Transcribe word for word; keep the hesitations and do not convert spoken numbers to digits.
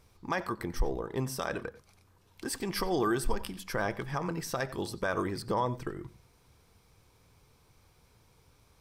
microcontroller inside of it. This controller is what keeps track of how many cycles the battery has gone through.